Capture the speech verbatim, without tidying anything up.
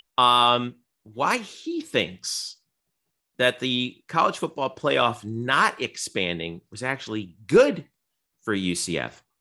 um, why he thinks that the college football playoff not expanding was actually good for U C F.